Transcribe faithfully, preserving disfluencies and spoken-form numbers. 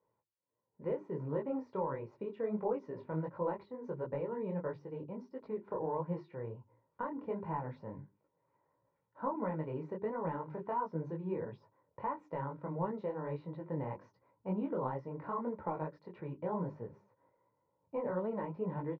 This is Living Stories featuring voices from the collections of the Baylor University Institute for Oral History. I'm Kim Patterson. Home remedies have been around for thousands of years, passed down from one generation to the next, and utilizing common products to treat illnesses. In early nineteen hundred